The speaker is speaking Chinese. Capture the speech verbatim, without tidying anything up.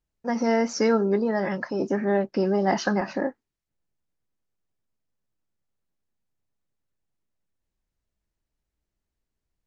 那些学有余力的人可以就是给未来省点事儿。